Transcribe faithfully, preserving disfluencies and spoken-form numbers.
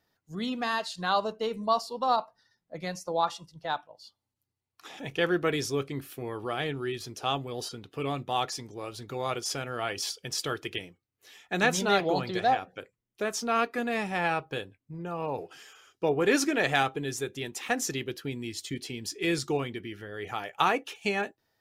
rematch now that they've muscled up against the Washington Capitals. I think everybody's looking for Ryan Reaves and Tom Wilson to put on boxing gloves and go out at center ice and start the game. And that's not going to happen. That's not going to happen. No. But what is going to happen is that the intensity between these two teams is going to be very high. I can't